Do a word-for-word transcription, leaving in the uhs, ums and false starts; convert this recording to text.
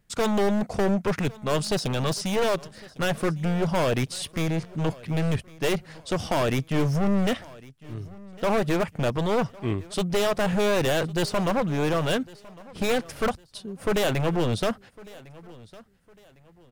skal noen komme på slutten av sesongen og si da, at nei, for du har ikke spilt nok minutter, så har ikke du vunnet. Mm. Da har ikke du vært med på noe. Mm. Så det at jeg hører, det samme hadde vi jo i Ranheim, helt flatt fordeling av bonuser.